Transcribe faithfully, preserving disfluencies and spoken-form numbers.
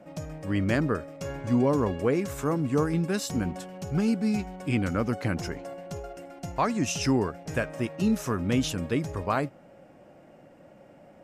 Remember, you are away from your investment, maybe in another country. Are you sure that the information they provide